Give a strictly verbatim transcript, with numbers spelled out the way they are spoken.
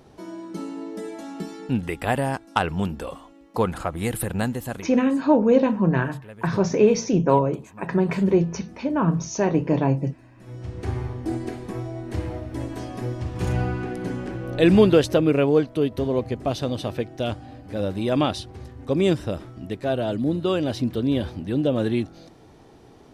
De cara al mundo, con Javier Fernández Arribas. Ti'n anghywir am hwnna, achos es I ddoe, ac mae'n cymryd tipyn o amser I gyrraedd y... El mundo está muy revuelto y todo lo que pasa nos afecta cada día más. Comienza De cara al mundo en la sintonía de Onda Madrid